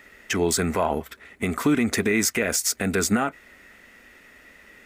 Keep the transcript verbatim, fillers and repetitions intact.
individuals involved, including today's guests, and does not